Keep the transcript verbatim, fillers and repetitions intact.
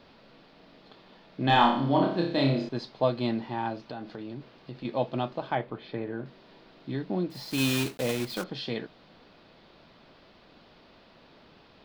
Now, one of the things this plugin has done for you, if you open up the Hypershader, you're going to see a surface shader.